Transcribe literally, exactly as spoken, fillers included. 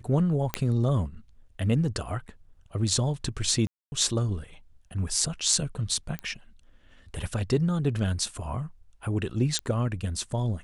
One walking alone, and in the dark, I resolved to proceed so slowly and with such circumspection that if I did not advance far, I would at least guard against falling.